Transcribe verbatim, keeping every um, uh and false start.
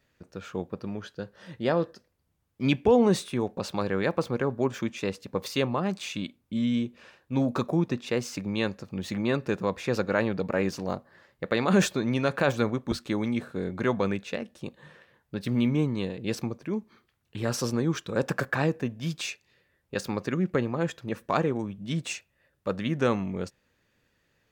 это шоу, потому что я вот не полностью его посмотрел, я посмотрел большую часть, типа все матчи и, ну, какую-то часть сегментов. Ну, сегменты — это вообще за гранью добра и зла. Я понимаю, что не на каждом выпуске у них грёбаные чаки, но тем не менее, я смотрю, я осознаю, что это какая-то дичь. Я смотрю и понимаю, что мне впаривают дичь под видом